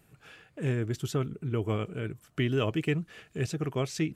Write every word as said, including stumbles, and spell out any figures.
Hvis du så lukker billedet op igen, så kan du godt se